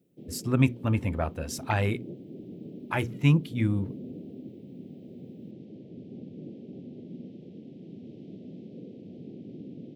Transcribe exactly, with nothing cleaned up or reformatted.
So let me let me think about this. I I think you